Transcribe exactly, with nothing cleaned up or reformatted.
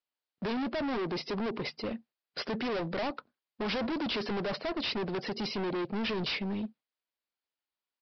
да и не по молодости глупости, вступила в брак, уже будучи самодостаточной двадцати семи летней женщиной.